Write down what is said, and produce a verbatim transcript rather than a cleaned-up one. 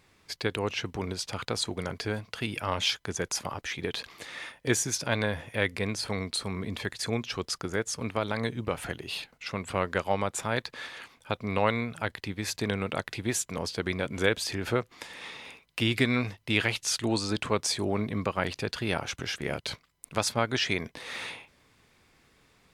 Der Deutsche Bundestag das sogenannte Triage-Gesetz verabschiedet. Es ist eine Ergänzung zum Infektionsschutzgesetz und war lange überfällig. Schon vor geraumer Zeit hatten neun Aktivistinnen und Aktivisten aus der Behinderten-Selbsthilfe gegen die rechtslose Situation im Bereich der Triage beschwert. Was war geschehen?